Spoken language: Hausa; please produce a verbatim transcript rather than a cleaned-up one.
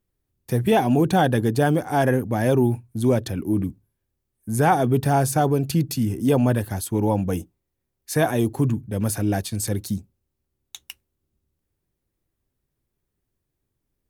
Tafiya a mota daga Jami'ar Bayero zuwa Tal'udu. Za a bi ta Sabon Titi yamma da Kasuwar Wambai, sai a yi kudu da Masallacin Sarki.